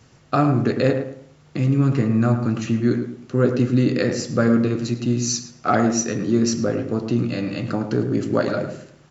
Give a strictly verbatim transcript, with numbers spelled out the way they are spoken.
Armed with the app, anyone can now contribute proactively as biodiversity's eyes and ears by reporting an encounter with wildlife.